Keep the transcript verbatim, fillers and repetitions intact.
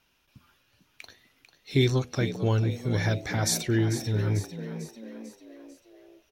He looked like one who had passed through an